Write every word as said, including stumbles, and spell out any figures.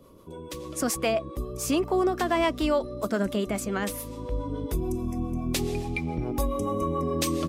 そして信仰の輝きをお届けいたします。